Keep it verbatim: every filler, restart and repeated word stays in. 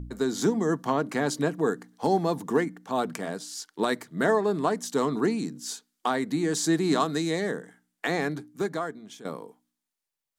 The Zoomer Podcast Network, home of great podcasts like Marilyn Lightstone Reads, Idea City on the Air, and The Garden Show.